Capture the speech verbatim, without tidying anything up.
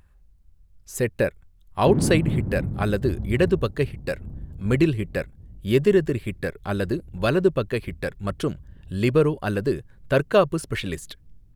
செட்டர், outside hitter அல்லது இடது பக்க ஹிட்டர், மிடில் ஹிட்டர், எதிரெதிர் ஹிட்டர் அல்லது வலது பக்க ஹிட்டர் மற்றும் லிபரோ அல்லது தற்காப்பு ஸ்பெஷலிஸ்ட்.